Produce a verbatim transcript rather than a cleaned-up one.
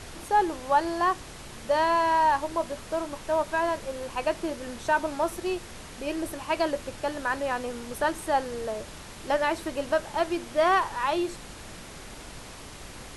مسلسل ولا ده هما بيختاروا المحتوى فعلا الحاجات اللي في الشعب المصري بيلمس الحاجة اللي بتتكلم عنه. يعني مسلسل لن اعيش في جلباب ابي ده عايش